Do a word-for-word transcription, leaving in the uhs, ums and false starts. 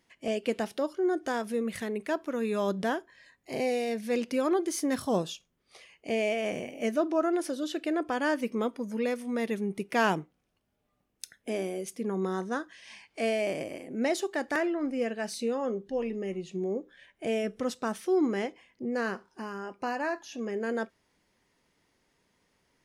ε, και ταυτόχρονα τα βιομηχανικά προϊόντα ε, βελτιώνονται συνεχώς. Ε, εδώ μπορώ να σας δώσω και ένα παράδειγμα που δουλεύουμε ερευνητικά ε, στην ομάδα. Ε, μέσω κατάλληλων διεργασιών πολυμερισμού ε, προσπαθούμε να α, παράξουμε, να αναπτύξουμε